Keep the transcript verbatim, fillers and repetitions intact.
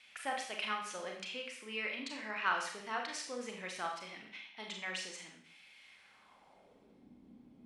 accepts the counsel and takes Lear into her house without disclosing herself to him and nurses him.